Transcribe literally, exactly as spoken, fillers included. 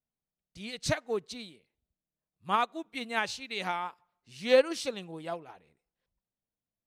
ဒီအချက်ကိုကြည့်ရင်မာကုပညာရှိတွေဟာယေရုရှလင်ကိုရောက်လာတယ်